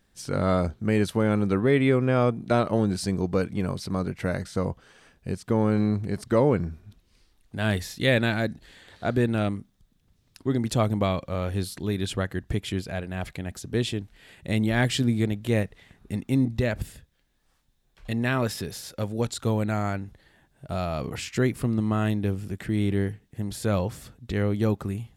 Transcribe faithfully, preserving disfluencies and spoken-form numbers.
It's uh, made its way onto the radio now. Not only the single, but you know some other tracks. So it's going. It's going. Nice. Yeah, and I, I I've been. Um, we're gonna be talking about uh, his latest record, Pictures at an African Exhibition, and you're actually gonna get an in-depth analysis of what's going on, uh, straight from the mind of the creator himself, Daryl Yokely,